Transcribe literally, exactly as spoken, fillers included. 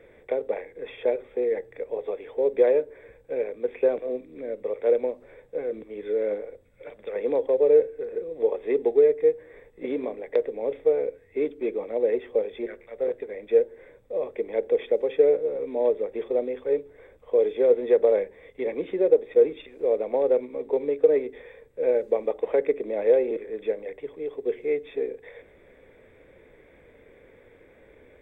بر شخص یک آزادی خواه بیایه مثل همون برادر ما میر عبدالرحیم آقا باره واضح بگویه که این مملکت ماست و هیچ بیگانه و هیچ خارجی حق نداره که در اینجا حاکمیت داشته باشه. ما آزادی خودم میخواهیم، خارجی از اینجا برای ایرانی چیزا در بسیاری چیز آدم ها آدم گم میکنه. بامبقوخه که میایه جمعیتی خوی خوب خیلی